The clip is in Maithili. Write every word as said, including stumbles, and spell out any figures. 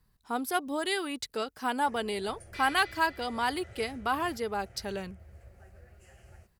हमसब भोरे उठि कऽ खाना बनेलहुँ, खाना खा कऽ मालिककेँ बाहर जयबाक छलनि।